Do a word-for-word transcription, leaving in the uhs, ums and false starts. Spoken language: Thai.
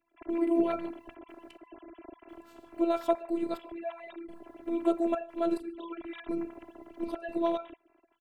กูไม่รู้ครับกูรักเขากูอยู่กับเขาไม่ได้มึงกับกูมันมันรู้สึกตัวเนี่ยมึงมึงเข้าใจกูว่า